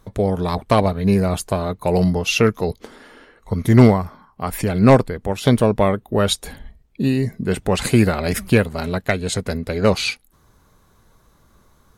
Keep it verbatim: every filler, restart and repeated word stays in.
por la octava avenida hasta Columbus Circle. Continúa hacia el norte por Central Park West y después gira a la izquierda en la calle setenta y dos.